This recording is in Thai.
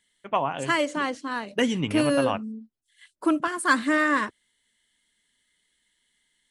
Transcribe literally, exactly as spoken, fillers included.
หรือเปล่าวะเออใช่ใช่ใช่ได้ยินอย่างเงี้ยคือมาตลอดคุณป้าซาห้า